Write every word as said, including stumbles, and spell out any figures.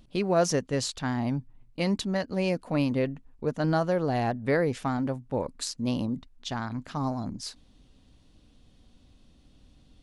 He was at this time intimately acquainted with another lad very fond of books named John Collins.